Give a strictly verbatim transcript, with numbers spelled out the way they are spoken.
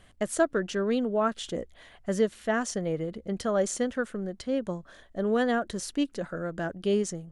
At supper, Jerrine watched it, as if fascinated, until I sent her from the table and went out to speak to her about gazing.